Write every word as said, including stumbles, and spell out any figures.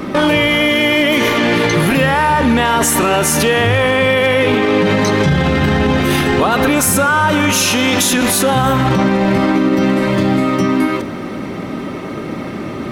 Время страстей, потрясающих сердца.